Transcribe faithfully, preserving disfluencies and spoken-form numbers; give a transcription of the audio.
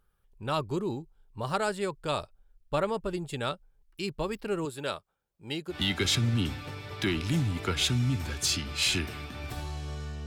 నా గురు మహారాజ యొక్క పరమపదించిన ఈ పవిత్ర రోజున మీకు 一个生命对另一个生命的启示。